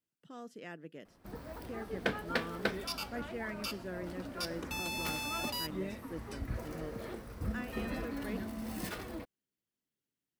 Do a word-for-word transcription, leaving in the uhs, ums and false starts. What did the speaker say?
Policy advocate, caregiver, mom, by sharing and preserving their stories of love, kindness, wisdom, and hope. I am so grateful.